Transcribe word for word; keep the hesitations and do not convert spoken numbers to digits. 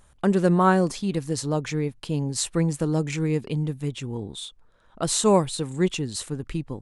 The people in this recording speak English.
Under the mild heat of this luxury of kings springs the luxury of individuals, a source of riches for the people.